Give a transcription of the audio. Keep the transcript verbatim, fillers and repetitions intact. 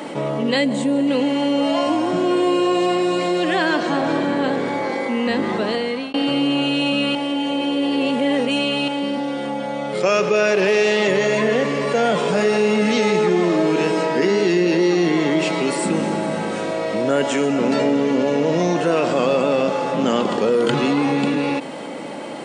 न जुनू रहा न परी खबर तहय्युर इश्क सुन न जुनू रहा न परी।